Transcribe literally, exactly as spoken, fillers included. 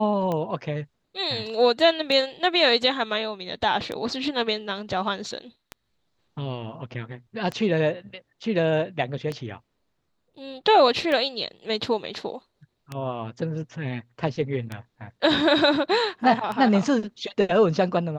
哦，OK，哎，嗯，我在那边那边有一间还蛮有名的大学，我是去那边当交换生。哦，OK OK，那去了去了两个学期哦。嗯，对，我去了一年，没错没错。哦，真是太太幸运了，哎。还那好还好。那你是学德文相关的吗？